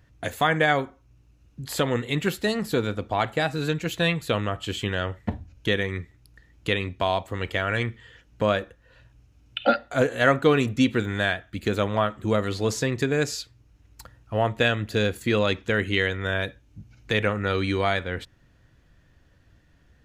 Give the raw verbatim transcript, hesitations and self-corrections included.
I find out someone interesting so that the podcast is interesting. So I'm not just, you know, getting getting Bob from accounting. But I, I don't go any deeper than that because I want whoever's listening to this, I want them to feel like they're here and that they don't know you either.